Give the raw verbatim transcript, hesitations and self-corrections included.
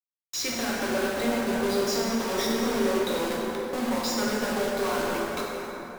Si tratta della prima composizione conosciuta dell'autore, composta da Alberto Albi.